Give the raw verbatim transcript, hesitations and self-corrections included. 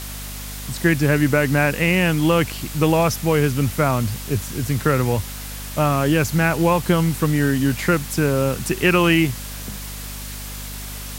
It's great to have you back, Matt. And look, the lost boy has been found. It's it's incredible. Uh, yes, Matt, welcome from your, your trip to, to Italy.